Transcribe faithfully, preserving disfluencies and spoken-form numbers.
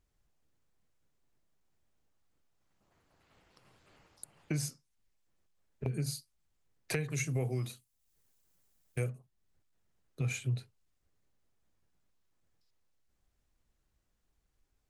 Ist, ist technisch überholt. Ja, das stimmt.